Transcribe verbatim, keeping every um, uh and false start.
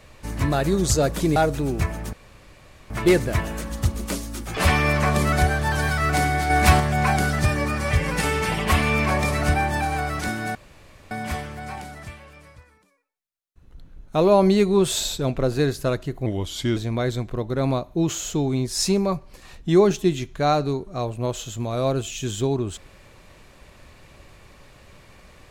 Marilza Quinardo Beda. Alô, amigos, é um prazer estar aqui com vocês em mais um programa O Sul em Cima, e hoje dedicado aos nossos maiores tesouros.